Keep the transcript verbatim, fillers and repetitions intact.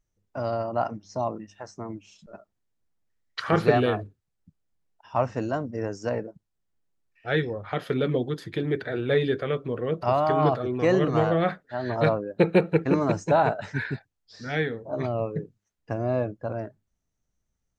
آه لا مش صعب، مش حاسس إن أنا مش مش حرف جاي معايا. اللام. حرف اللام، إيه ده إزاي ده؟ ايوه، حرف اللام موجود في كلمه الليل ثلاث مرات وفي كلمه آه في النهار الكلمة. مره واحده. يا نهار أبيض، كلمة نفسها. ايوه. يا نهار أبيض. تمام تمام.